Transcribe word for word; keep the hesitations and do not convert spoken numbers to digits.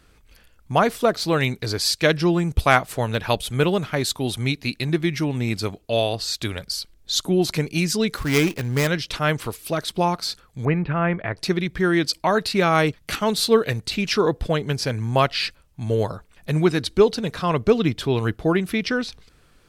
MyFlexLearning is a scheduling platform that helps middle and high schools meet the individual needs of all students. Schools can easily create and manage time for flex blocks, win time, activity periods, R T I, counselor and teacher appointments, and much more. And with its built-in accountability tool and reporting features,